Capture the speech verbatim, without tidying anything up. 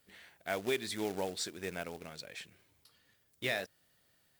Uh, where does your role sit within that organisation? Yeah,